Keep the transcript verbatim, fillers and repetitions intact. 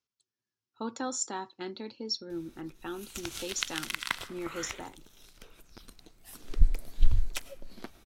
Hotel staff entered his room and found him face down, near his bed.